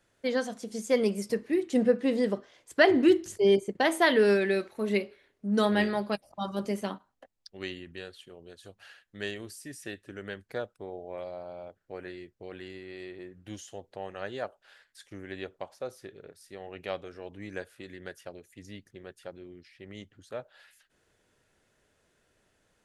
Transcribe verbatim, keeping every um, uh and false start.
L'intelligence artificielle n'existe plus, tu ne peux plus vivre. C'est pas le but, c'est c'est pas ça le, le projet, Oui, normalement, quand ils ont inventé ça. oui, bien sûr, bien sûr. Mais aussi, c'était le même cas pour, euh, pour les, pour les douze cents ans en arrière. Ce que je voulais dire par ça, c'est euh, si on regarde aujourd'hui la, phy- les matières de physique, les matières de chimie, tout ça,